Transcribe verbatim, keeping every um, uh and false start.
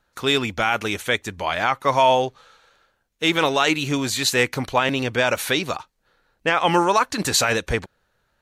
clearly badly affected by alcohol. Even a lady who was just there complaining about a fever. Now, I'm reluctant to say that people